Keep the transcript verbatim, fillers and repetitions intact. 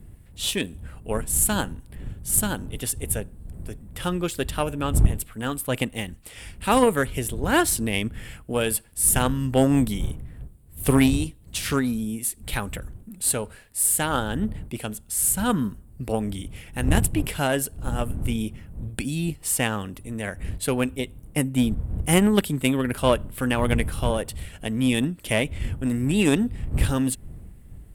Shun or san. San. It just it's a the tongue goes to the top of the mouth and it's pronounced like an N. However, his last name was Sambongi, three trees counter. So san becomes Sambongi, and that's because of the B sound in there. So when it and the N looking thing, we're going to call it for now. We're going to call it a niun. Okay, when the niun comes